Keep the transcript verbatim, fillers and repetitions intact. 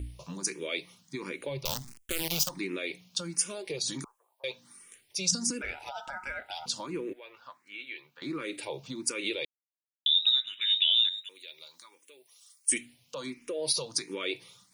黨嘅席位，呢個係該黨近二十年嚟最差嘅選舉。自新西蘭採用混合議員比例投票制以嚟，有人能夠獲到絕對多數席位。